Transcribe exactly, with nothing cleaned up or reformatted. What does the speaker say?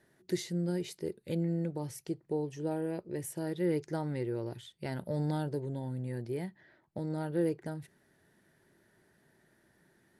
Dışında işte en ünlü basketbolculara vesaire reklam veriyorlar. Yani onlar da bunu oynuyor diye. Onlar da reklam